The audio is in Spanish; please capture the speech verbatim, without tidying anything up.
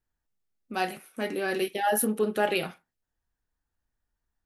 Vale, vale, vale, ya vas un punto arriba.